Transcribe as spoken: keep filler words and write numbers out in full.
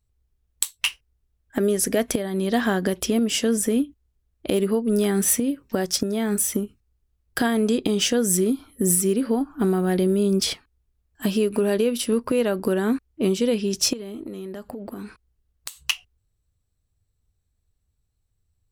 Amaizi gateeranire ahagati y'emishozi eriho obunyaatsi bwa kinyaatsi kandi enshozi ziriho amabaare mingi. Ahaiguru hariyo ebicu birikwiragura enjura ehikire neyenda kugwa.